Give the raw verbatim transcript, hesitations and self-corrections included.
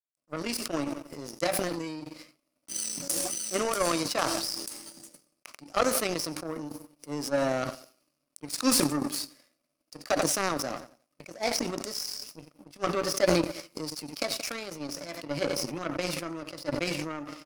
release point is definitely in order on your chops. The other thing that's important is uh, exclusive groups to cut the sounds out. Because actually with this, what you want to do with this technique is to catch transients after the hits. If you want a bass drum, you want to catch that bass drum,